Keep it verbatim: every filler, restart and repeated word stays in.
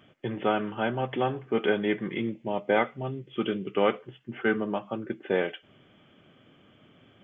In seinem Heimatland wird er neben Ingmar Bergman zu den bedeutendsten Filmemachern gezählt.